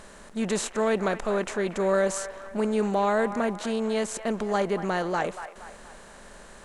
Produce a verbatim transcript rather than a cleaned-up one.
You destroyed my poetry, Doris, when you marred my genius and blighted my life.